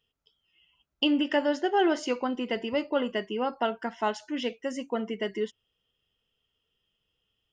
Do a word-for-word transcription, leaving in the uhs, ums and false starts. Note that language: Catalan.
Indicadors d'avaluació quantitativa i qualitativa pel que fa als projectes i quantitatius.